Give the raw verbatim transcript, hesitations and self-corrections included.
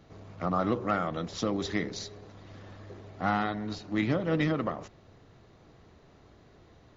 And I looked round, and so was his. And we heard only heard about